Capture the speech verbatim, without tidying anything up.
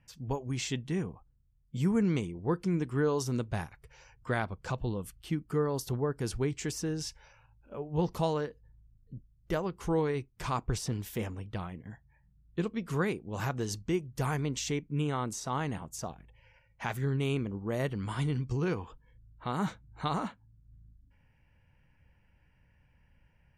It's what we should do. You and me working the grills in the back. Grab a couple of cute girls to work as waitresses. We'll call it Delacroix Copperson Family Diner. It'll be great. We'll have this big diamond-shaped neon sign outside. Have your name in red and mine in blue. Huh? Huh?